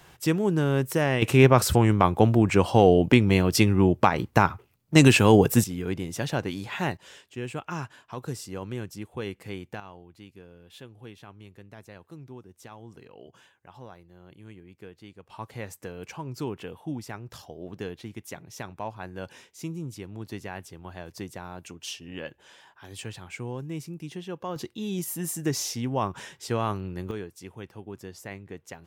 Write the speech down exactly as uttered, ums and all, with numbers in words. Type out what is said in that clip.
节目呢在 K K B O X 风云榜公布之后并没有进入百大，那个时候我自己有一点小小的遗憾，觉得说啊好可惜哦，没有机会可以到这个盛会上面跟大家有更多的交流。然后来呢，因为有一个这个 podcast 的创作者互相投的这个奖项，包含了新晋节目、最佳节目还有最佳主持人，还是想说内心的确是有抱着一丝丝的希望，希望能够有机会透过这三个奖